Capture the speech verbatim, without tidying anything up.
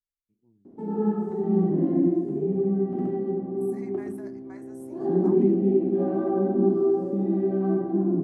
Sei, mas, mas assim, ao mesmo...